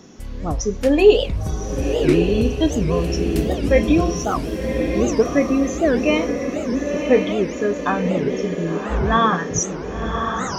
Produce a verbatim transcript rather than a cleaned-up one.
What is the lead? He is the devotee, the producer. Who is the producer again? The producers are made to be last.